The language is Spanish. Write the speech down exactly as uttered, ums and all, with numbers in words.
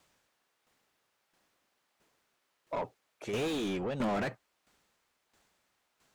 Ok, bueno, ahora